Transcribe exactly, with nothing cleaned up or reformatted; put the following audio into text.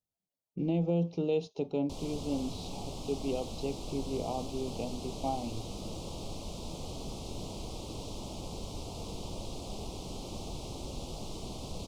Nevertheless, the conclusions have to be objectively argued and defined.